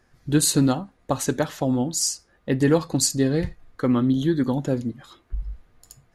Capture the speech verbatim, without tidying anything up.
De Sena, par ses performances, est dès lors considéré comme un milieu de grand avenir.